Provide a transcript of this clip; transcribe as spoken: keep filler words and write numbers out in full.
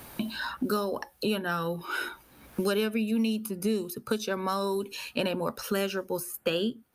go, you know, whatever you need to do to put your mode in a more pleasurable state